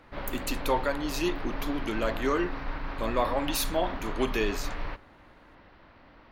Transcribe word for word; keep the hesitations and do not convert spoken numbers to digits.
était organisée autour de Laguiole dans l'arrondissement de Rodez.